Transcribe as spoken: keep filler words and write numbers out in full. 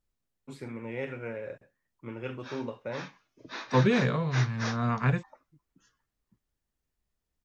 موسم من غير من غير بطولة، فاهم؟ طبيعي اه يعني أنا عارف